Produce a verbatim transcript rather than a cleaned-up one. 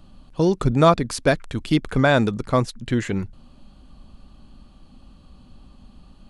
Hull could not expect to keep command of the Constitution.